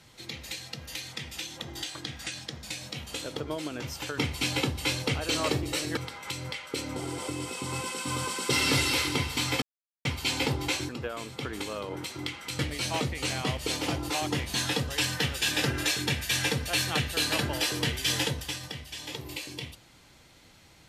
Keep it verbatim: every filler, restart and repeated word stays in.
At the moment it's turning. I don't know if you can hear. Turned down pretty low. I'm talking now, but I'm talking right in front of me. That's not turned up all the way either.